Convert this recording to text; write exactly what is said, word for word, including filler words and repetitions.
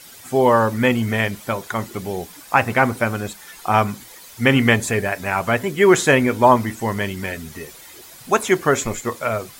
for many men felt comfortable. I think I'm a feminist. Um, many men say that now, but I think you were saying it long before many men did. What's your personal sto- uh,